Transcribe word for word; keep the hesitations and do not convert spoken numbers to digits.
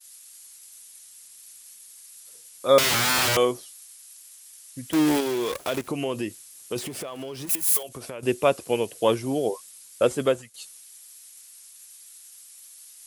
Euh, euh, Plutôt euh, à les commander. Parce que faire à manger, tu vois, on peut faire des pâtes pendant trois jours. Ça, c'est basique.